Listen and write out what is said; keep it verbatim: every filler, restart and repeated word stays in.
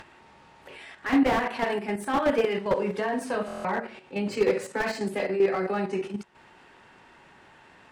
I'm back, having consolidated what we've done so far into expressions that we are going to continue